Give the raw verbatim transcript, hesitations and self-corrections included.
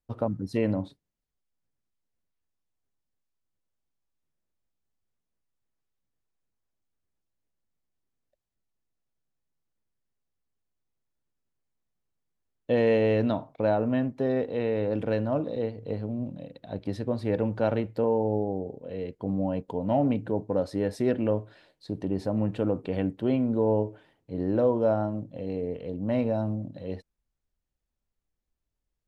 los campesinos. Eh, no, realmente eh, el Renault es, es un, eh, aquí se considera un carrito eh, como económico, por así decirlo. Se utiliza mucho lo que es el Twingo, el Logan, eh, el Megan.